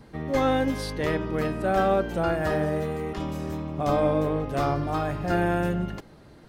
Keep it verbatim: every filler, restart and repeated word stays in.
One step without thy aid, hold on my hand.